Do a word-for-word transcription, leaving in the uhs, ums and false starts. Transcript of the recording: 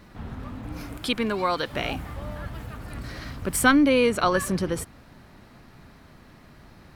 keeping the world at bay. But some days I'll listen to this